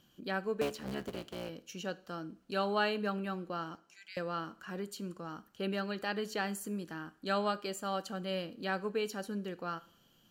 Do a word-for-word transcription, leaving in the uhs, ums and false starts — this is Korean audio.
야곱의 자녀들에게 주셨던 여호와의 명령과 규례와 가르침과 계명을 따르지 않습니다. 여호와께서 전에 야곱의 자손들과